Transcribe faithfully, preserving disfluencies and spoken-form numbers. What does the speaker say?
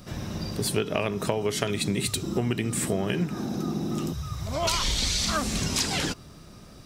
Das wird Arenkau wahrscheinlich nicht unbedingt freuen.